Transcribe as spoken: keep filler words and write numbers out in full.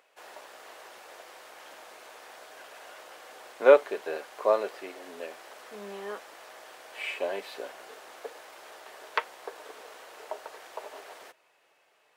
Look at the quality in there. Yeah. Scheisse.